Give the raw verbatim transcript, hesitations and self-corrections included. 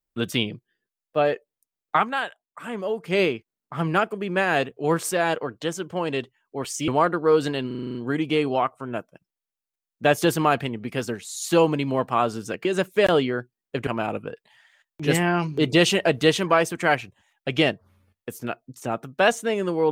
the team. But I'm not, I'm okay. I'm not going to be mad or sad or disappointed or see DeMar DeRozan and Rudy Gay walk for nothing. That's just in my opinion, because there's so many more positives that is a failure if come out of it. Just yeah. addition, addition by subtraction. Again, it's not, it's not the best thing in the world